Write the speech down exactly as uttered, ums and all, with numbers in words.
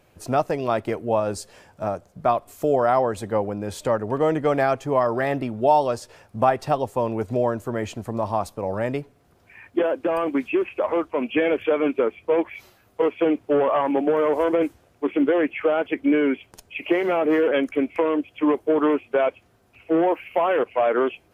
It's nothing like it was uh, about four hours ago when this started. We're going to go now to our Randy Wallace by telephone with more information from the hospital. Randy? Yeah, Don, we just heard from Janice Evans, a spokesperson for uh, Memorial Hermann, with some very tragic news. She came out here and confirmed to reporters that four firefighters